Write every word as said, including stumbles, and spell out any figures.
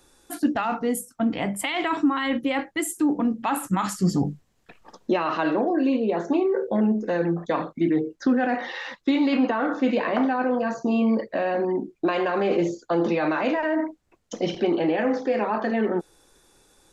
dass du da bist und erzähl doch mal, wer bist du und was machst du so? Ja, hallo, liebe Jasmin und ähm, ja, liebe Zuhörer. Vielen lieben Dank für die Einladung, Jasmin. Ähm, mein Name ist Andrea Meiler. Ich bin Ernährungsberaterin und